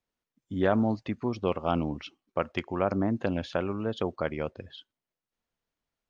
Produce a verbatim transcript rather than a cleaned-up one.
Hi ha molts tipus d'orgànuls, particularment en les cèl·lules eucariotes.